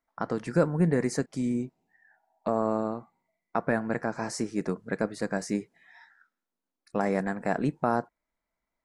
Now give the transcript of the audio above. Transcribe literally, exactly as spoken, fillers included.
atau juga mungkin dari segi uh, apa yang mereka kasih gitu. Mereka bisa kasih layanan kayak lipat,